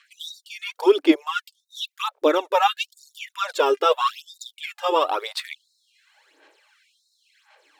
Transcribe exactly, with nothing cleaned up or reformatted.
વ્હિસ્કીની કુલ કિંમત લગભગ પરંપરાગત પર ચાલતા વાહનો જેટલી થવા આવી છે.